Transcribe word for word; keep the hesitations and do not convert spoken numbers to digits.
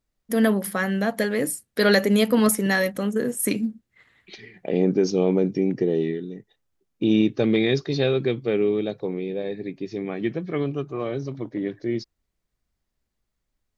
de una bufanda, tal vez, pero la tenía como si nada, entonces sí. Hay gente sumamente increíble. Y también he escuchado que en Perú la comida es riquísima. Yo te pregunto todo esto porque yo estoy